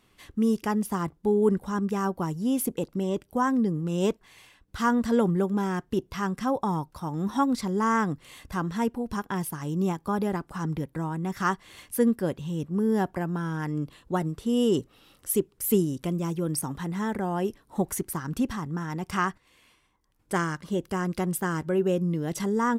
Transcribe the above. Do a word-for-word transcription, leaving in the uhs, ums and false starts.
มีกันศาสตร์ปูนความยาวกว่ายี่สิบเอ็ดเมตรกว้างหนึ่งเมตรพังถล่มลงมาปิดทางเข้าออกของห้องชั้นล่างทำให้ผู้พักอาศัยเนี่ยก็ได้รับความเดือดร้อนนะคะซึ่งเกิดเหตุเมื่อประมาณวันที่สิบสี่กันยายนสองพันห้าร้อยหกสิบสามที่ผ่านมานะคะจากเหตุการณ์กันศาสตร์บริเวณเหนือชั้นล่าง